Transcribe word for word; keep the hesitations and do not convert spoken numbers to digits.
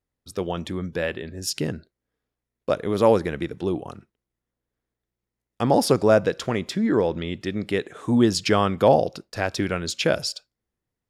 was the one to embed in his skin. But it was always going to be the blue one. I'm also glad that twenty-two-year-old me didn't get "Who is John Galt" tattooed on his chest.